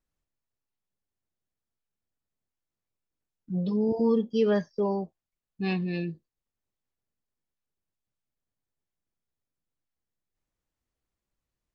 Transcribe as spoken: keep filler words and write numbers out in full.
दूर की वस्तु। हम्म हम्म।